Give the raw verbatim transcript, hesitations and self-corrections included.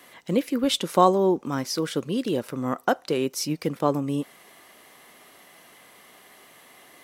And if you wish to follow my social media for more updates, you can follow me